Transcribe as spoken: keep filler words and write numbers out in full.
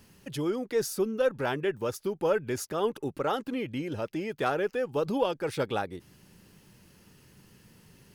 જોયું કે સુંદર બ્રાન્ડેડ વસ્તુ પર ડિસ્કાઉન્ટ ઉપરાંતની ડીલ હતી ત્યારે તે વધુ આકર્ષક લાગી.